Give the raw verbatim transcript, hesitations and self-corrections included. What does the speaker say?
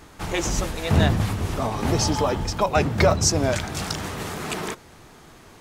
In case there's something in there. Oh, this is like, it's got like guts in it.